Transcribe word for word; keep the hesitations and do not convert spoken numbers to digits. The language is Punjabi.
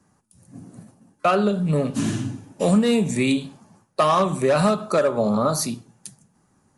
ਕੱਲ੍ਹ ਨੂੰ ਉਹਨੇ ਵੀ ਤਾਂ ਵਿਆਹ ਕਰਵਾਉਣਾ ਸੀ